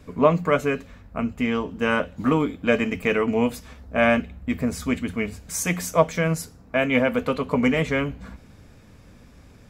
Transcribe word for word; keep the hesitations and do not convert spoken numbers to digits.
long press it until the blue L E D indicator moves, and you can switch between six options, and you have a total combination